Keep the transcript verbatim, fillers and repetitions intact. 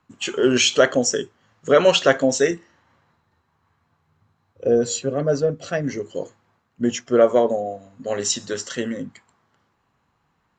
Tu- euh, je te la conseille. Vraiment, je te la conseille. Euh, sur Amazon Prime, je crois. Mais tu peux la voir dans, dans les sites de streaming.